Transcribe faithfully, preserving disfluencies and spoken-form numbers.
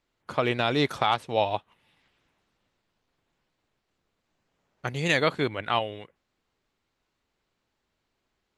culinary class war อันนี้เนี่ยก็คือเหมือนเอา